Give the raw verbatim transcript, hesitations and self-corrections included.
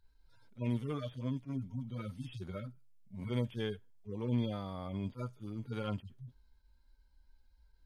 La nivelul asamentului grup de la Visegrad, în vreme ce Polonia a anunțat încă de la început